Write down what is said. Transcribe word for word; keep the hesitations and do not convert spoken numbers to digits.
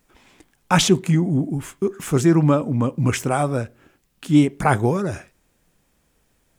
Acham que o, o, fazer uma, uma, uma estrada que é para agora